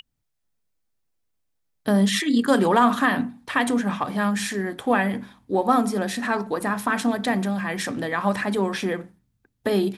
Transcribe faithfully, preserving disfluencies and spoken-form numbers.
嗯，是一个流浪汉，他就是好像是突然我忘记了是他的国家发生了战争还是什么的，然后他就是被